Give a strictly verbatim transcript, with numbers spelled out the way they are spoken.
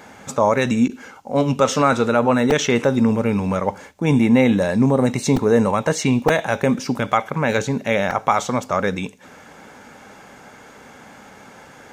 storia di un personaggio della Bonelli a scelta di numero in numero. Quindi nel numero venticinque del novantacinque su Ken Parker Magazine è apparsa una storia di